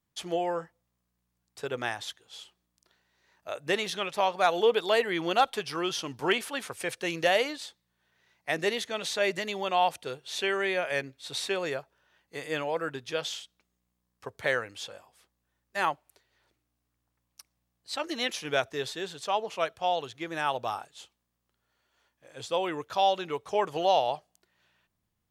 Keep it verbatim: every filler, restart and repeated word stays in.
more to Damascus. Uh, then he's going to talk about a little bit later, he went up to Jerusalem briefly for fifteen days. And then he's going to say, then he went off to Syria and Cilicia in, in order to just prepare himself. Now, something interesting about this is it's almost like Paul is giving alibis. As though he were called into a court of law,